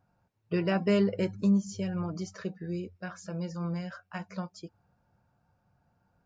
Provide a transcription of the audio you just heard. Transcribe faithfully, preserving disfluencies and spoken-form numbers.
Le label est initialement distribué par sa maison mère Atlantic.